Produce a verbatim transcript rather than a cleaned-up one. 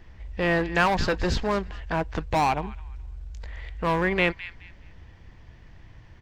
And now we'll set this one at the bottom. And I'll rename